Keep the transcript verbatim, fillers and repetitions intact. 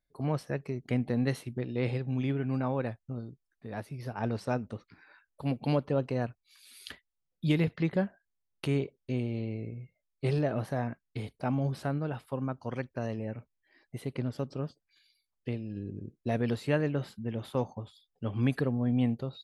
¿Cómo será que, que entendés si pe- lees un libro en una hora? ¿No? Así a los saltos. ¿Cómo, cómo te va a quedar? Y él explica que eh, es la, o sea, estamos usando la forma correcta de leer. Dice que nosotros, el- la velocidad de los, de los ojos, los micromovimientos,